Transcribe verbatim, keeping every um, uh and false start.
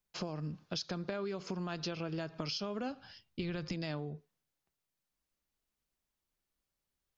forn, escampeu-hi el formatge ratllat per sobre i gratineu-ho.